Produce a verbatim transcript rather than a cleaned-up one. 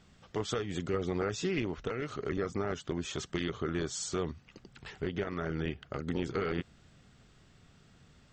в профсоюзе граждан России. И, во-вторых, я знаю, что вы сейчас поехали с региональной организацией,